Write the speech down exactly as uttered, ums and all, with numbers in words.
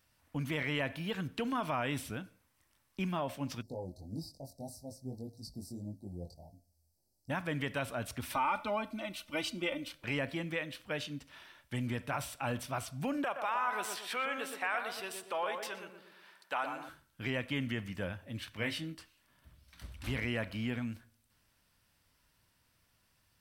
Und wir reagieren dummerweise immer auf unsere Deutung, nicht auf das, was wir wirklich gesehen und gehört haben. Ja, wenn wir das als Gefahr deuten, entsprechen wir, ents- reagieren wir entsprechend. Wenn wir das als was Wunderbares, Schönes, Herrliches deuten, dann reagieren wir wieder entsprechend. Wir reagieren